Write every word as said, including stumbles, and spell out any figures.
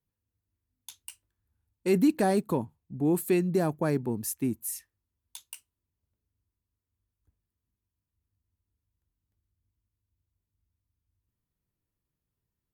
Edikaikong bụ ofe ndị Akwa Ibom steeti.